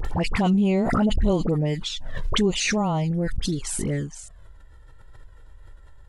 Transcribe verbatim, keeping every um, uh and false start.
I come here on a pilgrimage to a shrine where peace is.